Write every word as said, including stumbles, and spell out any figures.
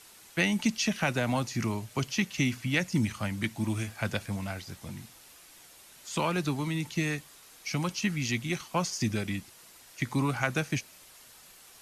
و اینکه چه خدماتی رو با چه کیفیتی میخوایم به گروه هدفمون عرضه کنیم. سوال دوم اینه که شما چه ویژگی خاصی دارید که گروه هدف